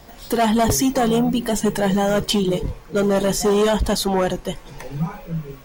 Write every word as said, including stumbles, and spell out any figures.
Tras la cita olímpica se trasladó a Chile, donde residió hasta su muerte.